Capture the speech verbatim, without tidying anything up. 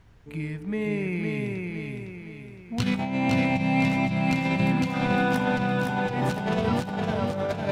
Give me wings.